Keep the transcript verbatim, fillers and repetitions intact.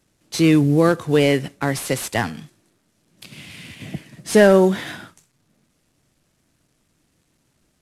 to work with our system. So